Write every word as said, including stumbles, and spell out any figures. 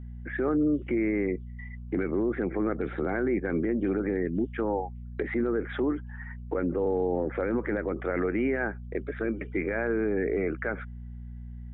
que, que me produce en forma personal y también yo creo que de muchos vecinos del sur, cuando sabemos que la Contraloría empezó a investigar el caso.